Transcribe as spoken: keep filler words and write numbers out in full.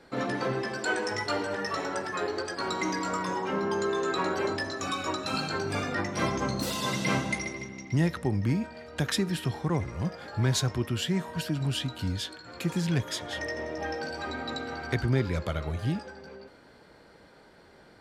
Μια εκπομπή ταξίδι στο χρόνο μέσα από τους ήχους της μουσικής και της λέξης. Επιμέλεια παραγωγή